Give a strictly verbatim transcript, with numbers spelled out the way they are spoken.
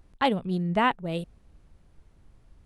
I don't mean that way.